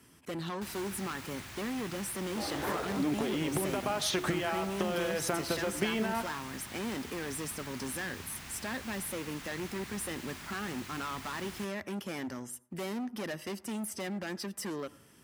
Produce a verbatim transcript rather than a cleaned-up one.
Dunque i Bundabash qui a Santa Sabina. Start by saving thirty-three percent with Prime on all body care and candles. Then get a fifteen stem bunch of tulips.